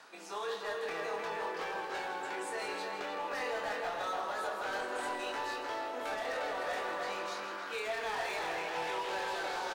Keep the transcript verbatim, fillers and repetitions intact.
Hoje dia trinta e um de outubro de dois mil e dezesseis, o melhor da cavalo faz a frase seguinte: o velho